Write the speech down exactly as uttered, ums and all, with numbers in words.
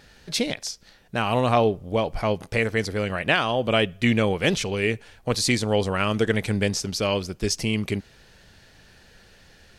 a chance. Now, I don't know how well how Panther fans are feeling right now, but I do know eventually, once the season rolls around, they're going to convince themselves that this team can